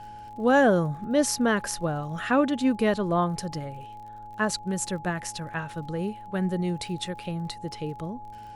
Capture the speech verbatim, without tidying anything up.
"Well, Miss Maxwell, how did you get along today?" asked Mister Baxter affably when the new teacher came to the table.